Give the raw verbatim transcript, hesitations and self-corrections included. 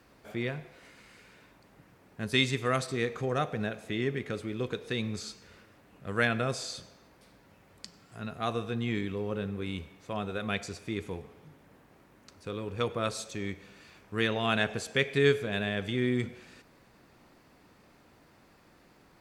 fear. And it's easy for us to get caught up in that fear because we look at things around us and other than you, Lord, and we find that that makes us fearful. So, Lord, help us to realign our perspective and our view